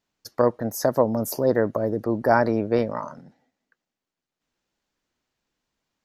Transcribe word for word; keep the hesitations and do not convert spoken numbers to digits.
broken several months later by the Bugatti Veyron.